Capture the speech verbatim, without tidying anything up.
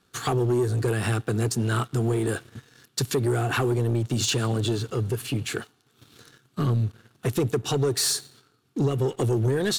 probably isn't going to happen. That's not the way to, to figure out how we're going to meet these challenges of the future. Um, I think the public's level of awareness